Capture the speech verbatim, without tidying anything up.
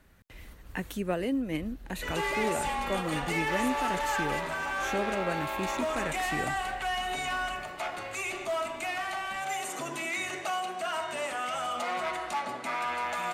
Equivalentment, es calcula com el dividend per acció sobre el benefici per acció.